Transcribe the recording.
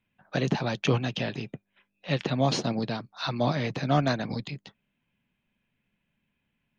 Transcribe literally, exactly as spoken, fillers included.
ولی توجه نکردید. التماس نمودم اما اعتنا ننمودید.